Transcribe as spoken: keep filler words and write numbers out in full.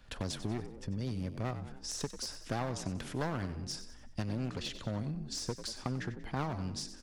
'Twas worth to me above six thousand florins, in English coin six hundred pounds.